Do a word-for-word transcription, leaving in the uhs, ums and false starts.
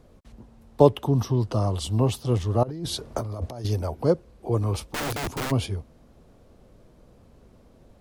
Pot consultar els nostres horaris en la pàgina web o en els punts d'informació.